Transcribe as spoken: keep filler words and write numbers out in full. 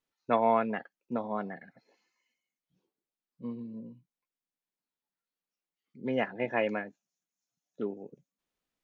นอนน่ะ นอนน่ะ อืม ไม่อยากให้ใครมาอยู่